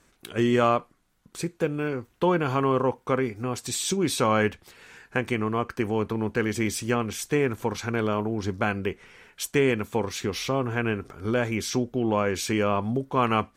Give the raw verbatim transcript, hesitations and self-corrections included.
Ja sitten toinen Hanoi-rokkari, Nasty Suicide, hänkin on aktivoitunut, eli siis Jan Stenfors, hänellä on uusi bändi Stenfors, jossa on hänen lähisukulaisiaan mukana.